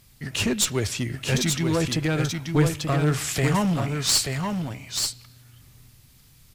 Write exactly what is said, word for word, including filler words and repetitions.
your kids with you, your kids as you do life you, together you do with, life together other families. with other families.